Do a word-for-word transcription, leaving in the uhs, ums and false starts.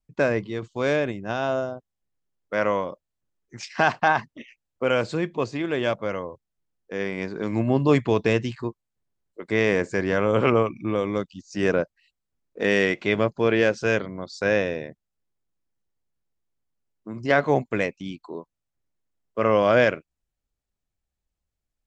de quién fue ni nada, pero, pero eso es imposible ya, pero en, en un mundo hipotético, creo que sería lo, lo, lo, lo que quisiera. Eh, ¿qué más podría hacer? No sé, un día completico. Pero a ver,